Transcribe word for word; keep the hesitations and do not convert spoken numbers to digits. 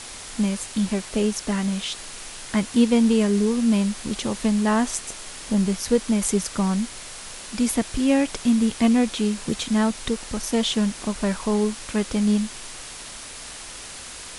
in her face vanished, and even the allurement which often lasts when the sweetness is gone, disappeared in the energy which now took possession of her whole threatening.